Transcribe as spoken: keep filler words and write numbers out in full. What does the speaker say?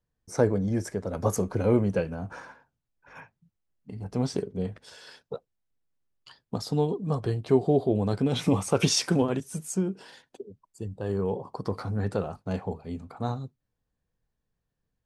最後に U つけたら罰を食らうみたいな、やってましたよね。まあ、その、まあ、勉強方法もなくなるのは寂しくもありつつ、全体を、ことを考えたらない方がいいのかな